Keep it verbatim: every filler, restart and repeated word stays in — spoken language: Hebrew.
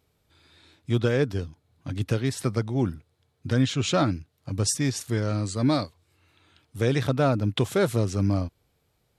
יהודה עדר, הגיטריסט הדגול, דני שושן, הבסיסט והזמר, ואלי חדד, המתופף והזמר.